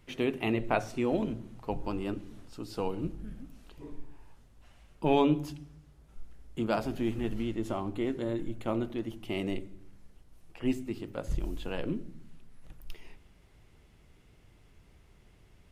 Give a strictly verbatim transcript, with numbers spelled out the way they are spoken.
gestellt, eine Passion komponieren zu sollen. Und ich weiß natürlich nicht, wie das angeht, weil ich kann natürlich keine christliche Passion schreiben.